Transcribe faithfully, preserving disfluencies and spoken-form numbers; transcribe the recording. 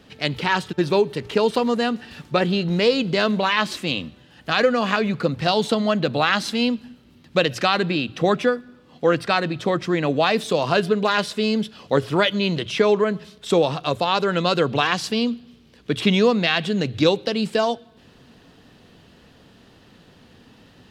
and cast his vote to kill some of them, but he made them blaspheme. Now, I don't know how you compel someone to blaspheme, but it's got to be torture, or it's got to be torturing a wife, so a husband blasphemes, or threatening the children, so a, a father and a mother blaspheme. But can you imagine the guilt that he felt?